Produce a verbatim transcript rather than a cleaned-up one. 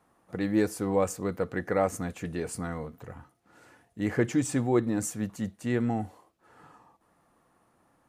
Приветствую вас в это прекрасное, чудесное утро. И хочу сегодня осветить тему